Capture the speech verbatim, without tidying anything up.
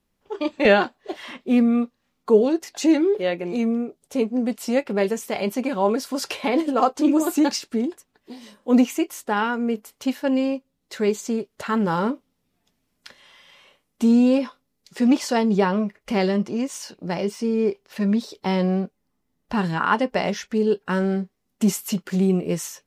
Ja, im Gold Gym ja, genau. im zehnten Bezirk, weil das der einzige Raum ist, wo es keine laute Musik spielt. Und ich sitze da mit Tiffany Tracy Tanner, die für mich so ein Young Talent ist, weil sie für mich ein Paradebeispiel an Disziplin ist.